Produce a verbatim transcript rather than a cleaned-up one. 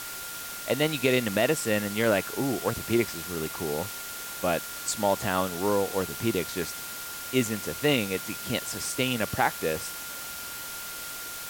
And then you get into medicine, and you're like, ooh, orthopedics is really cool. But small town, rural orthopedics just isn't a thing. It's, you can't sustain a practice.